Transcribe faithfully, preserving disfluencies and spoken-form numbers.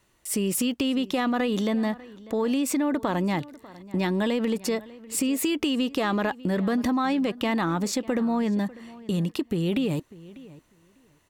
C C T V camera ഇല്ലെന്ന് പോലീസിനോട് പറഞ്ഞാൽ ഞങ്ങളെ വിളിച്ച് C C T V camera നിർബന്ധമായും വെക്കാൻ ആവശ്യപ്പെടുമോ എന്ന് എനിക്ക് പേടിയായി.